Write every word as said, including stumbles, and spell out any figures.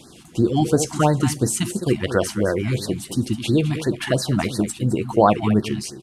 The authors claim to specifically address variations due to geometric transformations in the acquired images.